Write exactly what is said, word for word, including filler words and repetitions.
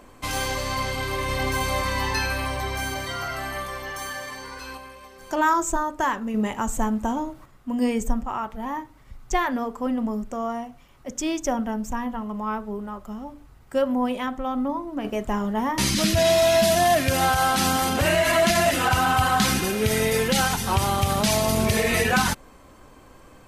กล่าวสาวตามีแม่อาสามเต้ามึงเงยสัมผัสระจ้าโนคุยหนุ่มตัวจีจอนรำไส้รังละมอยบุญนก็เกิดมวยอัปลอนุ่งไม่แก่เต่าระมึงเงยระเงยระมึงเงยระ